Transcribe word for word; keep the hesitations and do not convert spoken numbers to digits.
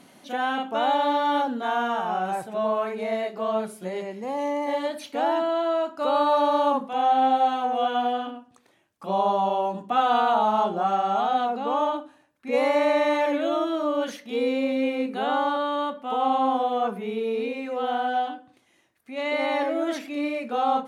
Ця пана свого синечка компала, компала го, пелюшки го повила, пелюшки го